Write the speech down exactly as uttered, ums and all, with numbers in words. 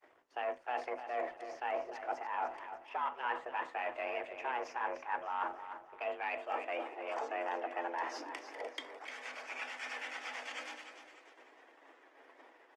So first thing to do is say, let's cut it out. Sharp knife's the best way of doing it. If you try and sand Kevlar, it goes very fluffy and you'll soon end up in a mess.